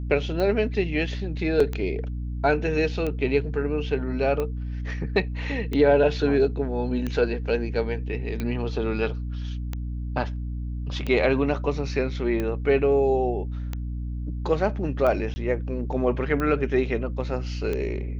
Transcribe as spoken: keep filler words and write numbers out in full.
Personalmente yo he sentido que antes de eso quería comprarme un celular y ahora ha subido como mil soles prácticamente el mismo celular. Ah, Así que algunas cosas se han subido, pero cosas puntuales, ya como como por ejemplo lo que te dije, ¿no? Cosas eh,